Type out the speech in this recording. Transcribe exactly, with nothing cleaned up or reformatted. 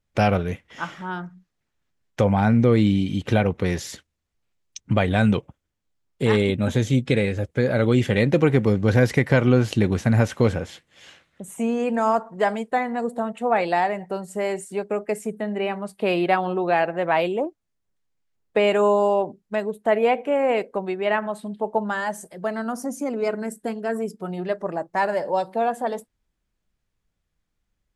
tarde, Ajá. tomando y, y claro, pues bailando. Ah, Eh, no sé si querés espe- algo diferente porque pues vos sabes que a Carlos le gustan esas cosas. sí, no, y a mí también me gusta mucho bailar, entonces yo creo que sí tendríamos que ir a un lugar de baile, pero me gustaría que conviviéramos un poco más. Bueno, no sé si el viernes tengas disponible por la tarde o a qué hora sales.